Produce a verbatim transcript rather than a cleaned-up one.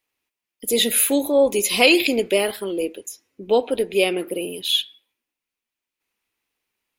It is in fûgel dy't heech yn de bergen libbet, boppe de beamgriens.